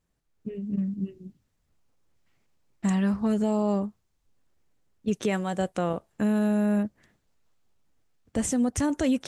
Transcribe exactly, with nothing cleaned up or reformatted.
うんうんうん。なるほど。雪山だと。うーん。私もちゃんと雪